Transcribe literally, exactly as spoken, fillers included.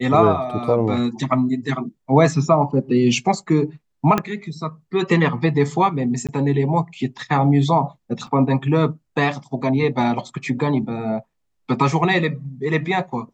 Et Oui, là, euh, totalement. ben, dernier- dernier- ouais, c'est ça en fait. Et je pense que malgré que ça peut t'énerver des fois, mais, mais c'est un élément qui est très amusant. Être fan d'un club, perdre ou gagner, ben, lorsque tu gagnes, ben, ben, ta journée, elle est, elle est bien, quoi.